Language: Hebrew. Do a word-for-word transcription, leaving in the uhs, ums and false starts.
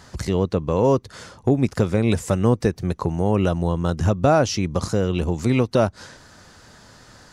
בבחירות הבאות. הוא מתכוון לפנות את מקומו למועמד הבא שיבחר להוביל אותה.